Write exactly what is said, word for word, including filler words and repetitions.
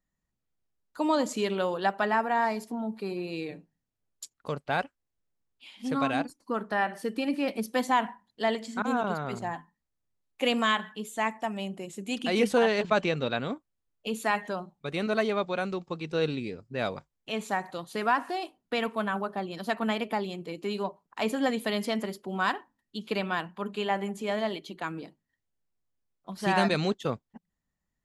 ¿Cómo decirlo? La palabra es como que ¿Cortar? no, no ¿Separar? es cortar, se tiene que espesar, la leche se tiene que Ah, espesar. Cremar, exactamente, se tiene que ahí eso cremar. es batiéndola, ¿no? Exacto, Batiéndola y evaporando un poquito del líquido, de agua. exacto. Se bate, pero con agua caliente, o sea, con aire caliente. Te digo, esa es la diferencia entre espumar y cremar, porque la densidad de la leche cambia. O Sí, sea, cambia mucho.